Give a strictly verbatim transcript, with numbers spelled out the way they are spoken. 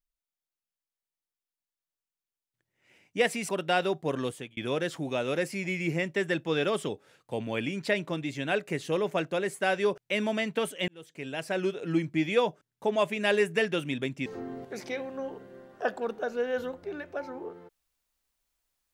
Y así es recordado por los seguidores, jugadores y dirigentes del poderoso, como el hincha incondicional que solo faltó al estadio en momentos en los que la salud lo impidió, como a finales del dos mil veintidós. Es que uno acordarse de eso, ¿qué le pasó?